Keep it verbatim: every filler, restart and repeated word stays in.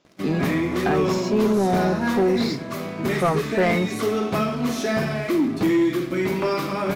If I see more posts from friends